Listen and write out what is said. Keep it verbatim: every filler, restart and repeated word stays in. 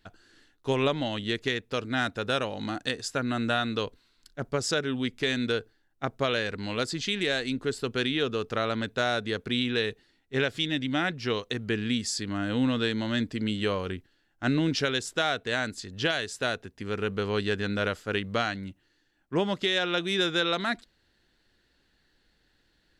con la moglie che è tornata da Roma e stanno andando a passare il weekend a Palermo. La Sicilia in questo periodo, tra la metà di aprile e la fine di maggio, è bellissima, è uno dei momenti migliori. Annuncia l'estate, anzi è già estate e ti verrebbe voglia di andare a fare i bagni. L'uomo che è alla guida della macchina